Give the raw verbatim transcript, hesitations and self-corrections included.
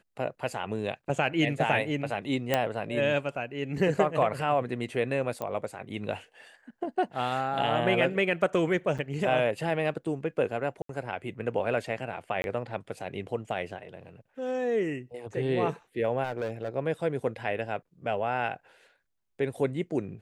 ภาษามืออะประสานอินประสานอินประสานอินใช่ประสานอินเออประสานอินตอนก่อนเข้ามันจะมีเทรนเนอร์มาสอนเราประสานอินก่อนอ่าไม่งั้นไม่งั้นประตูไม่เปิดนี่ใช่ใช่ไม่งั้นประตูไม่เปิดครับถ้าพ่นคาถาผิดมันจะบอกให้เราใช้คาถาไฟก็ต้องทำประสานอินพ่นไฟใส่อะไรเงี้ยเฮ้ยเจ๋งว่ะเฟี้ยวมากเลยแล้วก็ไม่ค่อยมีคนไทยนะครับแบบว่าเป็นคนญี่ปุ่น